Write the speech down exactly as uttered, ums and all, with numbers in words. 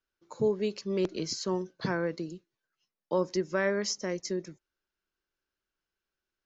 Djokovic made a song parody of the virus titled "Virus".